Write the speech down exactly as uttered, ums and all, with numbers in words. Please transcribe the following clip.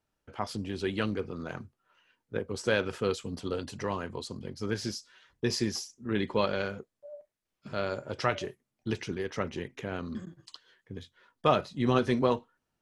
passengers are younger than them. Because they're the first one to learn to drive or something. So this is this is really quite a a, a tragic, literally a tragic um, condition. But you might think, well,